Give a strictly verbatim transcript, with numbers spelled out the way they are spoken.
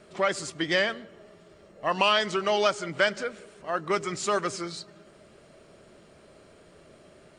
The crisis began. Our minds are no less inventive. Our goods and services